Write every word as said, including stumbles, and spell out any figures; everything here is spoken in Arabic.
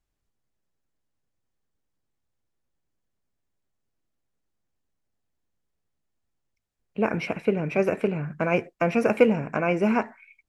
لا مش هقفلها، مش عايزه اقفلها، انا عايز... انا مش عايزه اقفلها، انا عايزاها